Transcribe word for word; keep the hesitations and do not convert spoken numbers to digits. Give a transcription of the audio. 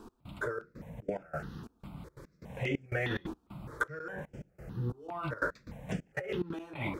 Kurt Warner. Peyton Manning. Kurt Warner. Peyton Manning.